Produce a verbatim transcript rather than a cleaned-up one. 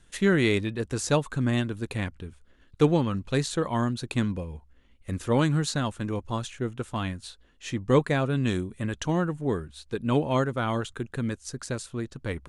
Infuriated at the self-command of the captive, the woman placed her arms akimbo, and throwing herself into a posture of defiance, she broke out anew in a torrent of words that no art of ours could commit successfully to paper.